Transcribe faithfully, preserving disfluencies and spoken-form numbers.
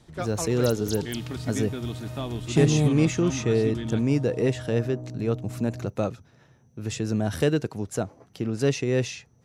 זה השעיר לעזאזל הזה, שיש מישהו שתמיד האש חייבת להיות מופנית כלפיו, ושזה מאחד את הקבוצה. כאילו זה שיש